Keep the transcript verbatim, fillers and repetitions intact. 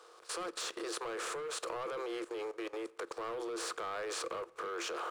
Such is my first autumn evening beneath the cloudless skies of Persia.